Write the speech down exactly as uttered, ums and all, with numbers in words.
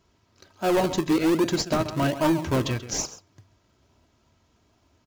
I want to be able to start my own projects.